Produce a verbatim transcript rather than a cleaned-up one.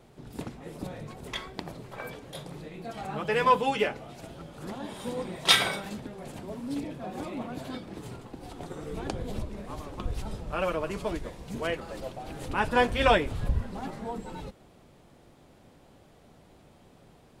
No tenemos bulla. Álvaro, batí un poquito. Bueno, más tranquilo ahí.